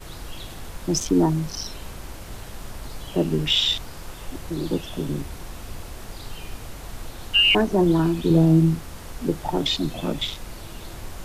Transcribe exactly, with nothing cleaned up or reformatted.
En silence, ta bouche est retrouvée. Pas à l'un de l'homme, de proche en proche.